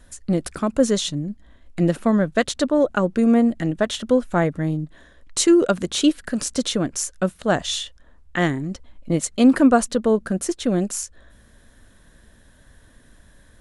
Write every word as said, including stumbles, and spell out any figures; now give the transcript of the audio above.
in its composition, in the form of vegetable albumin and vegetable fibrine, two of the chief constituents of flesh, and, in its incombustible constituents,